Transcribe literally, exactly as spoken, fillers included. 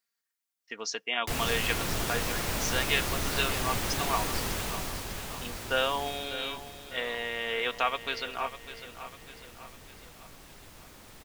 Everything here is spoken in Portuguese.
Se você tem alguma alergia quando você faz exame de sangue, é quando os eosinófilos estão altos. Então, é, eu tava com eosinófilo.